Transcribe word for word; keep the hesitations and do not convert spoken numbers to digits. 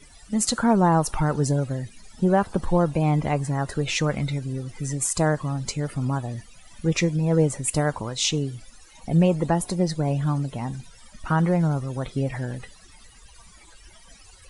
Mister Carlyle's part was over. He left the poor band exiled to a short interview with his hysterical and tearful mother, Richard nearly as hysterical as she, and made the best of his way home again, pondering over what he had heard.